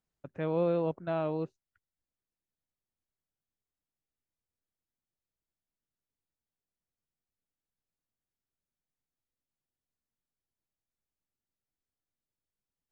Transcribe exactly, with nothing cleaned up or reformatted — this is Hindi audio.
थे वो अपना उस।